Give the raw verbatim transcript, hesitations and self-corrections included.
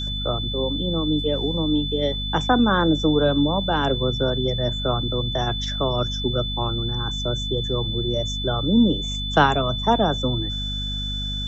رفراندوم اینو میگه اونو میگه. اصلا منظور ما برگزاری رفراندوم در چارچوب قانون اساسی جمهوری اسلامی نیست، فراتر از اونه.